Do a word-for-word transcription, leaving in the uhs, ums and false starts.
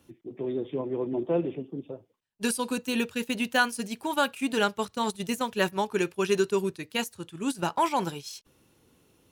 l'autorisation environnementale, des choses comme ça. De son côté, le préfet du Tarn se dit convaincu de l'importance du désenclavement que le projet d'autoroute Castres-Toulouse va engendrer.